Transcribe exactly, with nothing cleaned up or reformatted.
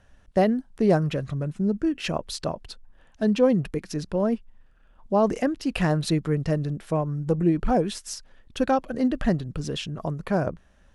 Then the young gentleman from the boot shop stopped, and joined Bix's boy, while the empty can superintendent from the Blue Posts took up an independent position on the curb.